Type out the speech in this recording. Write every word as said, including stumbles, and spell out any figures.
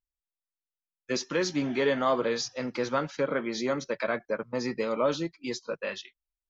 Després vingueren obres en què es van fer revisions de caràcter més ideològic i estratègic.